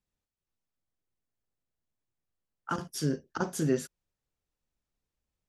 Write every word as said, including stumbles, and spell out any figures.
圧、圧です。